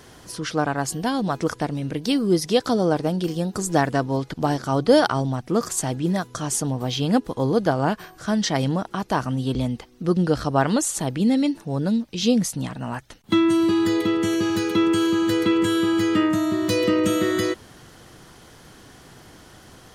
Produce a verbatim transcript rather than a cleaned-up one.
Катышуучулар арасында алматылыктар менен бирге өзге калалардан келген кыздар да болду. Байкауду алматылык Сабина Касымова жеңип, Улуу Дала ханшайымы атагын ээленди. Бүгүнкү кабарыбыз Сабина мен онун жеңисине арналат.